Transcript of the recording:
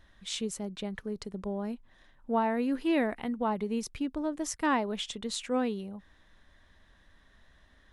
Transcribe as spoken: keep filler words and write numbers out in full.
she said gently to the boy. "Why are you here, and why do these people of the sky wish to destroy you?"